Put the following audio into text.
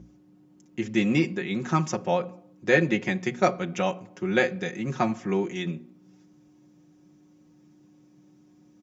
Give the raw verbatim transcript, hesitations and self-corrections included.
If they need the income support, then they can take up a job to let that income flow in.